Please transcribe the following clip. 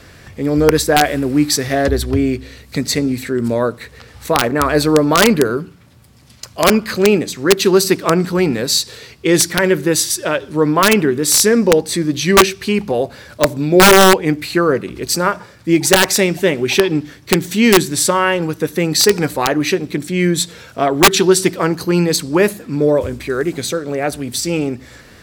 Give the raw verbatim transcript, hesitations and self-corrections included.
And you'll notice that in the weeks ahead as we continue through Mark five. Now, as a reminder, uncleanness, ritualistic uncleanness, is kind of this uh, reminder, this symbol to the Jewish people of moral impurity. It's not the exact same thing. We shouldn't confuse the sign with the thing signified. We shouldn't confuse uh, ritualistic uncleanness with moral impurity, because certainly, as we've seen,